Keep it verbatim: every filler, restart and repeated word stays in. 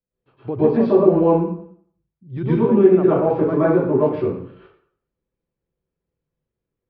But, but this other one, you don't know anything about fertilizer production.